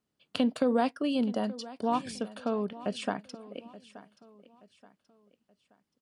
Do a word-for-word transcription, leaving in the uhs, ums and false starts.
Can correctly indent blocks of code attractively.